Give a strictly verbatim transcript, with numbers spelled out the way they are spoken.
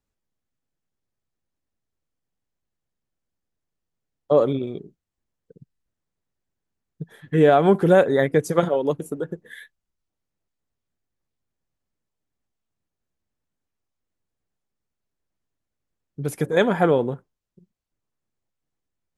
اه ال... هي عموما كلها يعني كانت شبهها والله صدق. بس كانت ايامها حلوه والله.